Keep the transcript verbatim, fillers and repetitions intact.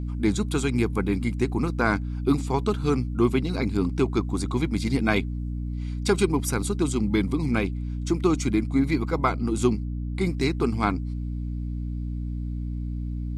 để giúp cho doanh nghiệp và nền kinh tế của nước ta ứng phó tốt hơn đối với những ảnh hưởng tiêu cực của dịch covid mười chín hiện nay. Trong chuyên mục Sản xuất tiêu dùng bền vững hôm nay, chúng tôi chuyển đến quý vị và các bạn nội dung Kinh tế tuần hoàn.